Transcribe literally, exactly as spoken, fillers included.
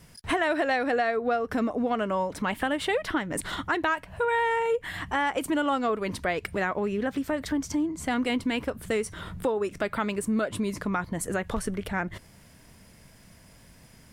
Hello, hello, hello. Welcome, one and all, to my fellow Showtimers. I'm back. Hooray! Uh, it's been a long old winter break without all you lovely folk to entertain, so I'm going to make up for those four weeks by cramming as much musical madness as I possibly can.